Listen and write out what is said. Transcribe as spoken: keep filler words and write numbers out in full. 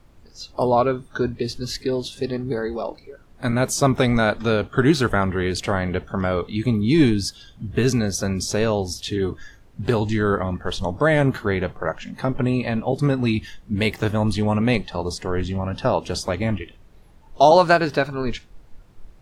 It's a lot of good business skills fit in very well here. And that's something that the Producer Foundry is trying to promote. You can use business and sales to build your own personal brand, create a production company, and ultimately make the films you want to make, tell the stories you want to tell, just like Angie did. All of that is definitely true.